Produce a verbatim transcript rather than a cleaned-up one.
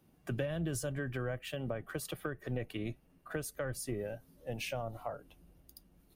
The band is under direction by Christopher Kanicki, Chris Garcia, and Sean Hart.